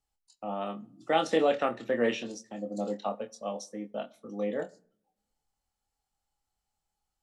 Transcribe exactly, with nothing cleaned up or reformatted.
Um, ground state electron configuration is kind of another topic, so I'll save that for later.